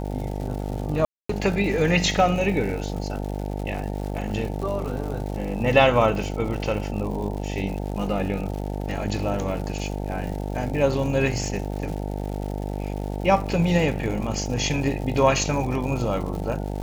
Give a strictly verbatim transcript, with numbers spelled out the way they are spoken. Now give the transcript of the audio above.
Ya tabii öne çıkanları görüyorsun sen. Yani bence doğru, evet. E, neler vardır öbür tarafında bu şeyin, madalyonun. Ne acılar vardır. Yani ben biraz onları hissettim. Yaptım, yine yapıyorum aslında. Şimdi bir doğaçlama grubumuz var burada.